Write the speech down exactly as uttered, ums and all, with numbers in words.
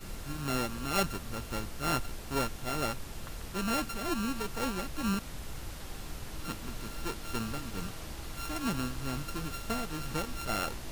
You may imagine that they thought of poor Keller. When I tell you that they recommend Mister Fitz in London, summoning him to his father's bedside.